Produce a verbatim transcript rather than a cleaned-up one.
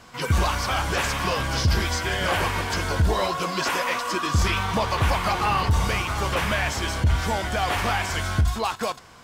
Your box, let's flood the streets. Now welcome to the world of Mister X to the Z. Motherfucker, I'm made for the masses. Chromed out classics, flock up